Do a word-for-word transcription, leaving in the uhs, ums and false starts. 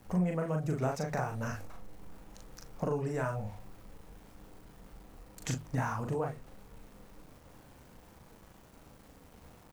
พรุ่งนี้มันวันหยุดราชการนะรู้หรือยังจุดยาวด้วย